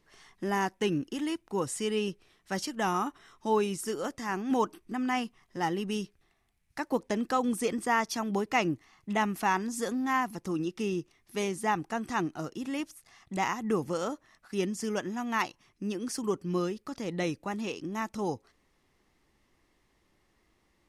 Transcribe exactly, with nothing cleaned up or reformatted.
là tỉnh Idlib của Syria và trước đó, hồi giữa tháng một năm nay là Libya. Các cuộc tấn công diễn ra trong bối cảnh đàm phán giữa Nga và Thổ Nhĩ Kỳ về giảm căng thẳng ở Idlib đã đổ vỡ, khiến dư luận lo ngại những xung đột mới có thể đẩy quan hệ Nga-Thổ